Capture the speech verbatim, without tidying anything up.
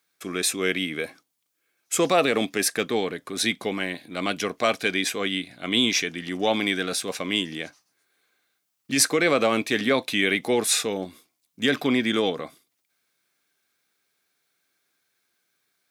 sulle sue rive. Suo padre era un pescatore, così come la maggior parte dei suoi amici e degli uomini della sua famiglia. Gli scorreva davanti agli occhi il ricorso di alcuni di loro.